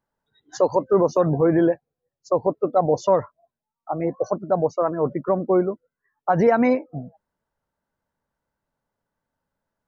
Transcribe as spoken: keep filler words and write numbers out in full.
ছয়সত্তৰ বছৰত ভৰি দিলে। ছয়সত্তৰটা বছৰ আমি পঁয়সত্তৰটা বছৰ আমি অতিক্ৰম কৰিলোঁ। আজি আমি